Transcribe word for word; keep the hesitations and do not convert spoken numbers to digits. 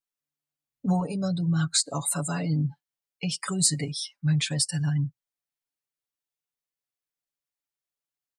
Wo immer du magst auch verweilen, ich grüße dich, mein Schwesterlein.